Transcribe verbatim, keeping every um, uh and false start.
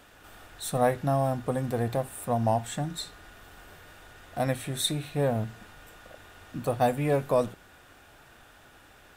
So right now I'm pulling the data from options, and if you see here, the heavier call